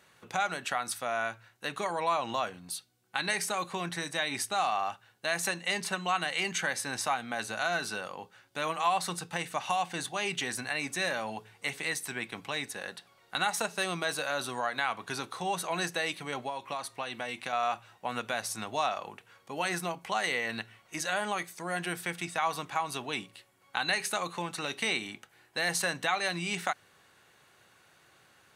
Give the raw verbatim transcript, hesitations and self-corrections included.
The permanent transfer, they've got to rely on loans. And next up, according to the Daily Star, they're saying Inter Milan are interested in signing Mesut Ozil, but they want Arsenal to pay for half his wages in any deal if it is to be completed. And that's the thing with Mesut Ozil right now, because of course on his day he can be a world-class playmaker, one of the best in the world, but when he's not playing, he's earning like three hundred fifty thousand pounds a week. And next up, according to L'Equipe, they're saying Dalian Yifak